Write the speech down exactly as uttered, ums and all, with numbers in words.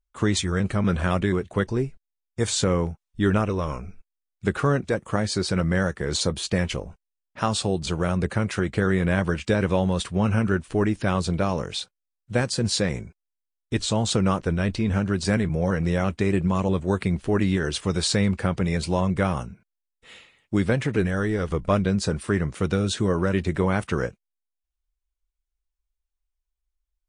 Increase your income and how do it quickly? If so, you're not alone. The current debt crisis in America is substantial. Households around the country carry an average debt of almost one hundred forty thousand dollars. That's insane. It's also not the nineteen hundreds anymore, and the outdated model of working forty years for the same company is long gone. We've entered an area of abundance and freedom for those who are ready to go after it.